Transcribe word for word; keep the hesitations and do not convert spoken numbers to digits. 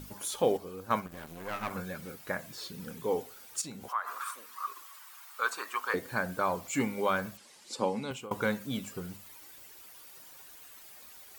凑合他们两个，让他们两个感情能够尽快的复合，而且就可以看到俊湾从那时候跟义纯